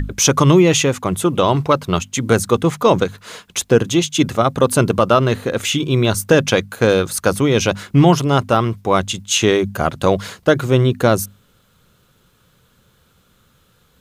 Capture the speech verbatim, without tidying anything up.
Przekonuje się w końcu do płatności bezgotówkowych. czterdzieści dwa procent badanych wsi i miasteczek wskazuje, że można tam płacić kartą. Tak wynika z